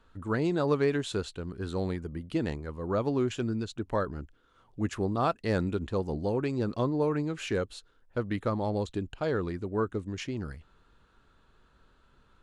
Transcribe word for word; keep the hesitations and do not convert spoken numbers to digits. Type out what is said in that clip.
The grain elevator system is only the beginning of a revolution in this department, which will not end until the loading and unloading of ships have become almost entirely the work of machinery.